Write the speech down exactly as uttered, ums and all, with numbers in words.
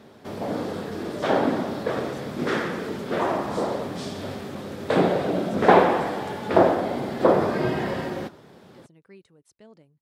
Doesn't agree to its building.